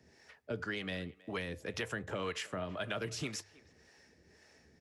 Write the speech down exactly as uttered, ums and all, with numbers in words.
agreement with a different coach from another team's